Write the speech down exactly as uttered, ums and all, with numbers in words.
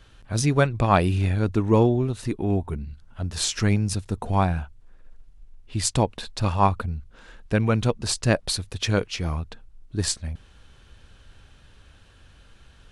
As he went by, he heard the roll of the organ and the strains of the choir. He stopped to hearken, then went up the steps of the churchyard, listening.